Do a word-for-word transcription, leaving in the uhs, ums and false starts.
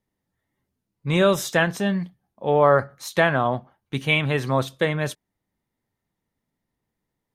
Niels Stensen, or Steno, became his most famous